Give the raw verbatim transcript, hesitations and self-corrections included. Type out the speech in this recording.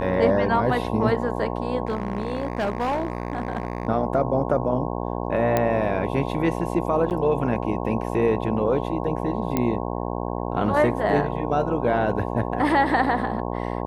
É, terminar umas imagino. coisas aqui, dormir, tá bom? Não, tá bom, tá bom. É, a gente vê se se fala de novo, né? Que tem que ser de noite e tem que ser de dia. A não ser Pois que é. seja de madrugada.